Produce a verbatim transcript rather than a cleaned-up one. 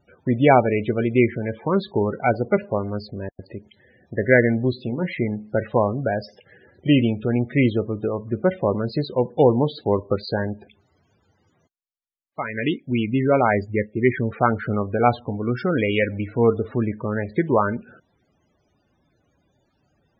with the average validation F one score as a performance metric. The gradient boosting machine performed best, leading to an increase of the, of the performances of almost four percent. Finally, we visualized the activation function of the last convolution layer before the fully connected one.